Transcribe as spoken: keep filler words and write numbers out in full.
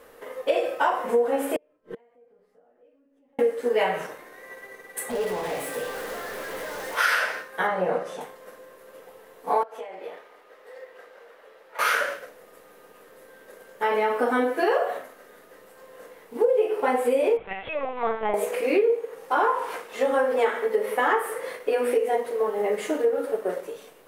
Et hop, vous restez la tête au sol et vous tirez le tout vers vous. Et vous restez. Allez, on tient. On tient bien. Allez, encore un peu. Vous décroisez. On bascule. Hop, je reviens de face et on fait exactement la même chose de l'autre côté.